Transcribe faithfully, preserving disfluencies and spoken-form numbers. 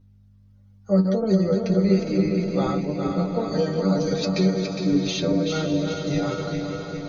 Abaturage baturiye iri riba bavuga ko aya mazi afite umugisha w'Umwami Gihanga.